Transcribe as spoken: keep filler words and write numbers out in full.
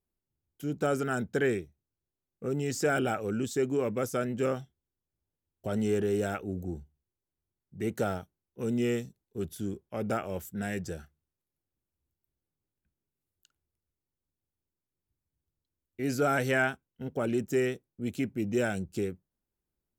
two thousand three, onye isi ala Olusegun Obasanjo kwanyere ya ugwu dịka onye otu Order of Niger. Ịzụ ahịa nkwalite Wikipedia nke